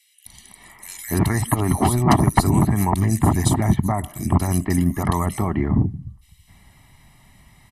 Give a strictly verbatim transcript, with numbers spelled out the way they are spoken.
El resto del juego se produce en momentos de flashback durante el interrogatorio.